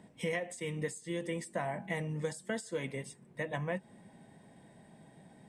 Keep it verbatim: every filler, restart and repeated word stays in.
He had seen the shooting star and was persuaded that a match